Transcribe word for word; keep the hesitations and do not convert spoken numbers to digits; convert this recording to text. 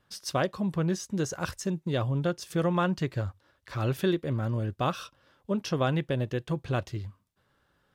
zwei Komponisten des achtzehnten Jahrhunderts für Romantiker, Carl Philipp Emanuel Bach und Giovanni Benedetto Platti.